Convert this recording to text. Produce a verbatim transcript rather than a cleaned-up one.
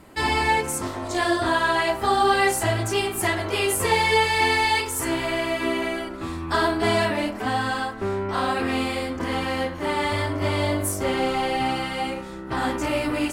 July fourth, seventeen seventy-six, in America, our Independence Day. A day we